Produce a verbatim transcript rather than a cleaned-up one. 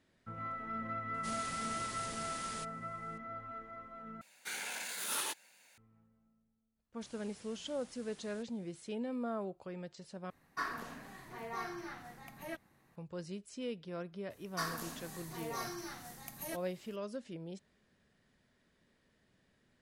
Poštovani slušaoci, u večerašnjim visinama u kojima će sa vama kompozicije Georgija Ivanovića Gurdjijeva. Ovaj filozof i mislitelj